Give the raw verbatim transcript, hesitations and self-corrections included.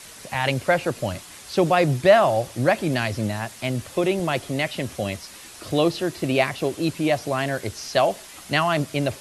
It's adding pressure point. So by Bell recognizing that and putting my connection points closer to the actual E P S liner itself, now I'm in the